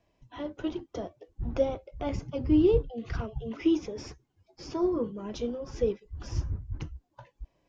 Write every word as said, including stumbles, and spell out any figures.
had predicted that as aggregate income increases, so will marginal savings.